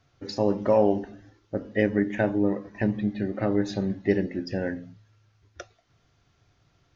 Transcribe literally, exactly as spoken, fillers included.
of solid gold, but every traveller attempting to recover some didn't return.